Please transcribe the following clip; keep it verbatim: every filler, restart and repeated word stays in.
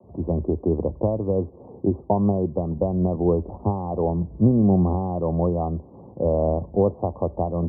tizenkét évre tervez, és amelyben benne volt három, minimum három olyan országhatáron